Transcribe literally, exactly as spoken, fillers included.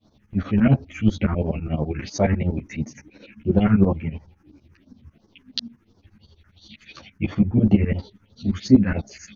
If you now choose that one now, we'll sign in with it. We then log in. If we go there, we'll see that